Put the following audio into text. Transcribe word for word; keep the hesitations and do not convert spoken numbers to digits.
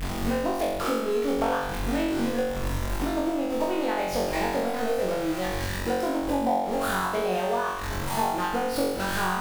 มันต้องเสร็จคืนนี้ถูกปะล่ะไม่เมื่อพรุ่งนี้กูก็ไม่มีอะไรส่งนะถ้ากูไม่ทำได้เสร็จวันนี้เนี่ยแล้วก็กูบอกลูกค้าไปแล้วว่าขอนัดวันศุกร์นะคะ